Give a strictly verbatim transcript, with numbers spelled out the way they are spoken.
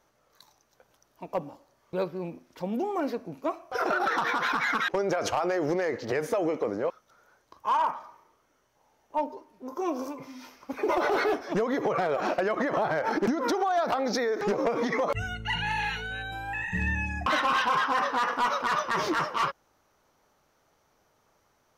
잠깐만, 내가 지금 전분만 씻을까? 혼자 좌뇌 우뇌 개싸우고 있거든요. 아! 아, 그, 그, 그. 여기 뭐야? 아, 여기 봐요. 유튜버야 당신. 여기 봐.